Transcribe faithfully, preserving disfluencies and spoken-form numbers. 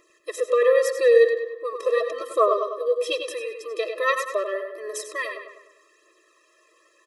If the butter is good, when put up in the fall, it will keep till you can get grass butter in the spring.